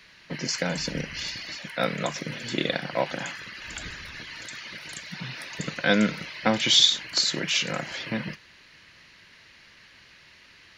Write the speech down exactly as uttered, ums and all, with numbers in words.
But this guy's in, um, nothing here. Okay. And I'll just switch it up here.